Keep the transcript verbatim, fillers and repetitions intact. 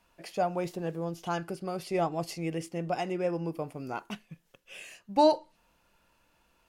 extra and wasting everyone's time because most of you aren't watching, you're listening. But anyway, we'll move on from that. But